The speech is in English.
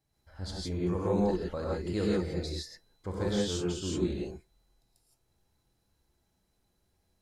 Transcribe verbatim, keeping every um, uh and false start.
has been promoted by the geochemist Professor Sweeting.